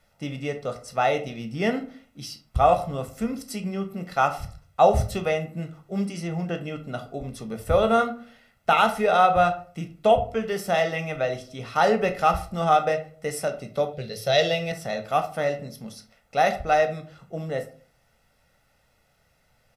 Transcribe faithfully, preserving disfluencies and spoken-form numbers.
dividiert durch zwei dividieren. Ich brauche nur fünfzig Newton Kraft aufzuwenden, um diese hundert Newton nach oben zu befördern. Dafür aber die doppelte Seillänge, weil ich die halbe Kraft nur habe, deshalb die doppelte Seillänge, Seil-Kraft-Verhältnis muss gleich bleiben, um das